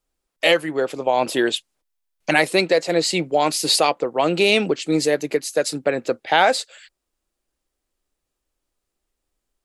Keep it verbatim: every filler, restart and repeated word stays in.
everywhere for the Volunteers. And I think that Tennessee wants to stop the run game, which means they have to get Stetson Bennett to pass.